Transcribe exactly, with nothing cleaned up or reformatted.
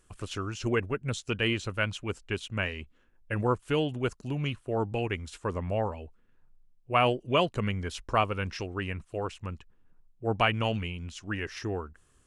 Officers who had witnessed the day's events with dismay and were filled with gloomy forebodings for the morrow, while welcoming this providential reinforcement, were by no means reassured.